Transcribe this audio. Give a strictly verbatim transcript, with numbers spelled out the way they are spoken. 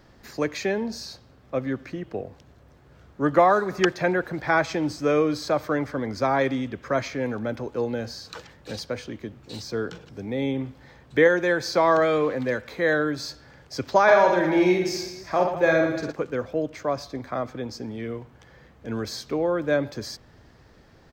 afflictions of your people. Regard with your tender compassions those suffering from anxiety, depression, or mental illness, and especially you could insert the name. Bear their sorrow and their cares. Supply all their needs. Help them to put their whole trust and confidence in you, and restore them to